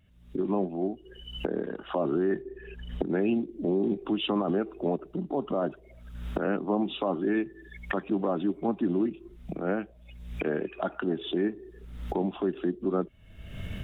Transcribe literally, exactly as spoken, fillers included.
eu não vou é, fazer nem um posicionamento contra. Pelo contrário, é, vamos fazer para que o Brasil continue, né, é, a crescer como foi feito durante